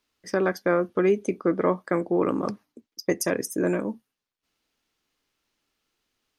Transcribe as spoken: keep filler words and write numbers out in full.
Selleks peavad poliitikud rohkem kuulama spetsialistide nõu.